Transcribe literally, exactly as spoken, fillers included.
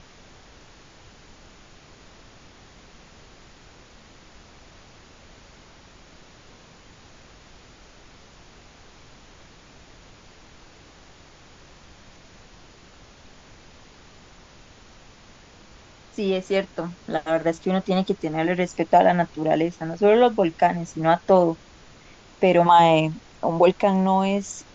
Sí, es cierto. La verdad es que uno tiene que tenerle respeto a la naturaleza, no solo a los volcanes, sino a todo. Pero mae, un volcán no es